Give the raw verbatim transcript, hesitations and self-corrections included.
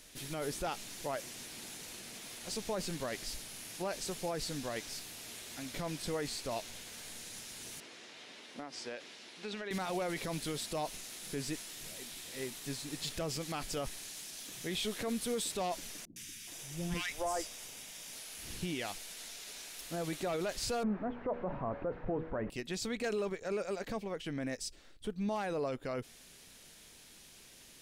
If you've noticed that. Right. Let's apply some brakes. Let's apply some brakes and come to a stop. That's it. It doesn't really matter where we come to a stop because it, it, it, does, it just doesn't matter. We shall come to a stop right, right here. There we go. Let's um, let's drop the H U D. Let's pause brake it just so we get a little bit, a, a couple of extra minutes to admire the loco.